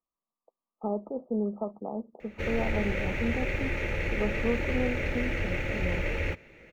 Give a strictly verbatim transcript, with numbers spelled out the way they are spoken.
Heute sind im Vergleich zu früheren Jahrhunderten Überflutungen viel seltener.